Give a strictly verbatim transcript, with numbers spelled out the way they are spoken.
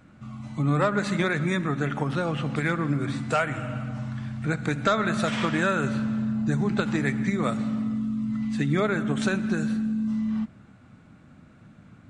Honorables señores miembros del Consejo Superior Universitario, respetables autoridades de juntas directivas, señores docentes